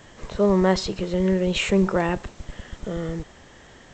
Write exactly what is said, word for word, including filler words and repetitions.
It's a little messy because I didn't have any shrink wrap. Um,